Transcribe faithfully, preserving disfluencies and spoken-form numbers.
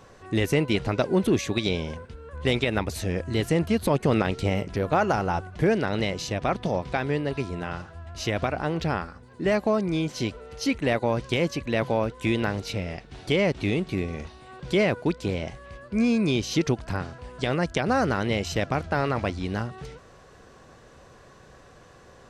레전디 탄다 운주 슈긴 랭게 넘버 two 레전디 조경 난켄 저가라라 표난네 셰바르토 까면는 게 이나 셰바르 앙자 레고 니직 직레고 계직레고 규낭체 계dwindwi 계구계 니니 시죽탕 양나 갸나나네 셰바르 땅나바 이나